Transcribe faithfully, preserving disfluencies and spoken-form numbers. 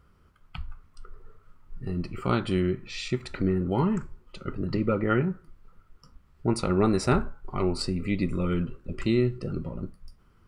And if I do Shift Command Y to open the debug area, once I run this app, I will see View Did Load appear down the bottom.